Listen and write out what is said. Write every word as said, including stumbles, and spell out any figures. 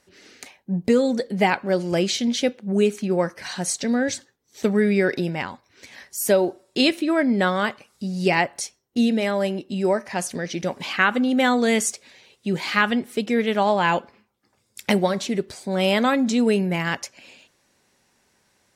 Build that relationship with your customers through your email. So if you're not yet emailing your customers, you don't have an email list, you haven't figured it all out, I want you to plan on doing that